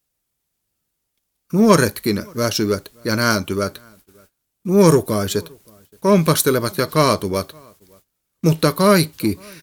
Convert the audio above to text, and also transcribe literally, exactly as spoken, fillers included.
Nuoretkin väsyvät ja nääntyvät. Nuorukaiset kompastelevat ja kaatuvat. Mutta kaikki,